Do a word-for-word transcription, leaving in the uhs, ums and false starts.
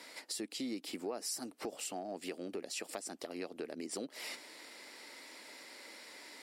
ce qui équivaut à cinq pour cent environ de la surface intérieure de la maison.